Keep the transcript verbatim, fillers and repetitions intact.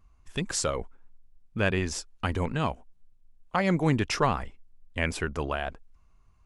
think so. That is, I don't know. I am going to try, answered the lad.